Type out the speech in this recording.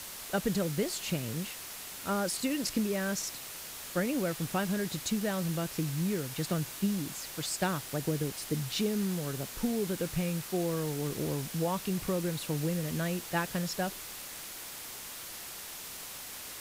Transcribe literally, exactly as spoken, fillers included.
Up until this change, uh, students can be asked for anywhere from five hundred to two thousand bucks a year just on fees for stuff, like whether it's the gym or the pool that they're paying for, or, or walking programs for women at night, that kind of stuff.